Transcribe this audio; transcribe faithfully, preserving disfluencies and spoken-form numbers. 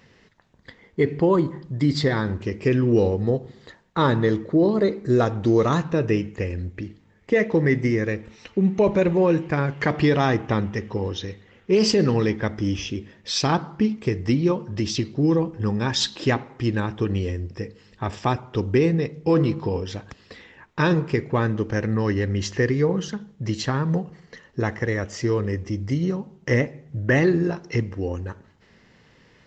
E poi dice anche che l'uomo ha nel cuore la durata dei tempi, che è come dire, un po' per volta capirai tante cose, e se non le capisci, sappi che Dio di sicuro non ha schiappinato niente, ha fatto bene ogni cosa. Anche quando per noi è misteriosa, diciamo, la creazione di Dio è bella e buona.